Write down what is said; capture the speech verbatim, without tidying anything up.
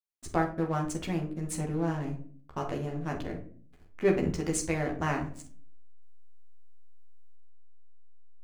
"Sparkler wants a drink, and so do I," called the young hunter, driven to despair at last.